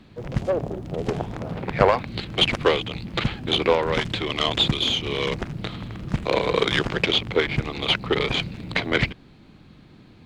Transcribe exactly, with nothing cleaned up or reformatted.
Hello? Mister President, is it all right to announce this, uh, uh, your participation in this commission?